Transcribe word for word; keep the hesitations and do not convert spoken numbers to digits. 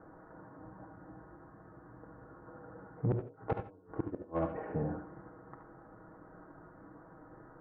Вообще.